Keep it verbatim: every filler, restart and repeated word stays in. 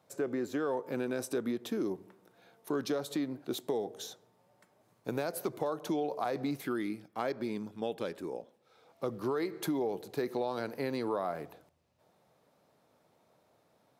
S W zero and an S W two for adjusting the spokes. And that's the Park Tool I B three I-Beam multi-tool. A great tool to take along on any ride.